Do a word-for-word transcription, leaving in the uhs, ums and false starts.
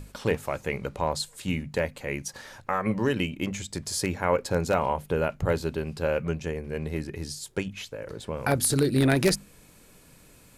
cliff, I think, the past few decades. I'm really interested to see how it turns out after that President uh, Moon Jae-in and his, his speech there as well. Absolutely, and I guess